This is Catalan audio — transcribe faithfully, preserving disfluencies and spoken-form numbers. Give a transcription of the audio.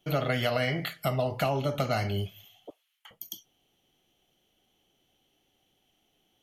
de reialenc amb alcalde pedani.